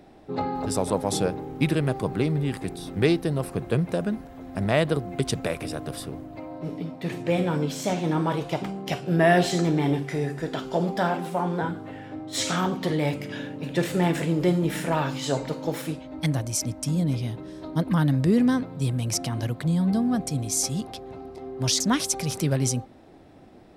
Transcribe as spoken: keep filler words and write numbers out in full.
Het is alsof als ze iedereen met problemen hier gesmeten of gedumpt hebben en mij er een beetje bij gezet of zo. Ik durf bijna niet zeggen, maar ik heb, ik heb muizen in mijn keuken. Dat komt daarvan. Schaamtelijk. Ik durf mijn vriendin niet vragen, ze op de koffie. En dat is niet het enige. Want mijn buurman, die mens kan daar ook niet aan doen, want die is ziek. Maar 's nachts krijgt hij wel eens een